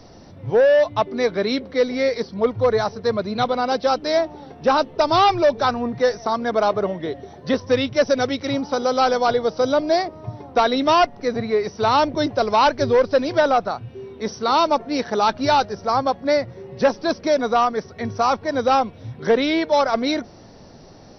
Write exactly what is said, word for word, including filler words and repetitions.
वो अपने गरीब के लिए इस मुल्क को रियासत मदीना बनाना चाहते हैं, जहां तमाम लोग कानून के सामने बराबर होंगे। जिस तरीके से नबी करीम सल्लल्लाहु अलैहि वसल्लम ने तालीमात के जरिए, इस्लाम कोई तलवार के जोर से नहीं फैला था, इस्लाम अपनी अखलाकियात, इस्लाम अपने जस्टिस के निजाम, इंसाफ के निजाम, गरीब और अमीर